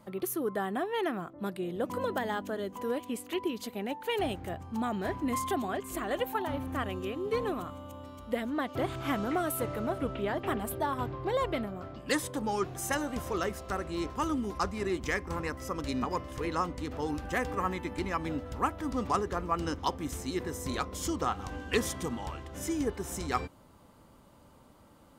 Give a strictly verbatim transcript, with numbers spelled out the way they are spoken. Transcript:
මගේට සූදානම් වෙනවා. මගේ ලොකුම බලාපොරොත්තුව හිස්ටරි ටීචර් කෙනෙක් වෙන එක. මම නෙස්ට්‍රමෝල් සැලරි ෆෝ ලයිෆ් තරඟයෙන් දෙනවා. දැන් මට හැම මාසෙකම රුපියල් පනස් දාහක්ම ලැබෙනවා. නෙස්ට්‍රමෝල් සැලරි ෆෝ ලයිෆ් තරගයේ පළමු අධීරයේ ජයග්‍රහණයත් සමගින් නවත් ශ්‍රී ලාංකීය පවුල් ජයග්‍රහණයට ගෙන යමින් රටම බලගන්වන්න අපි සියයට සියයක් සූදානම්. නෙස්ට්‍රමෝල් සියයට සියයක්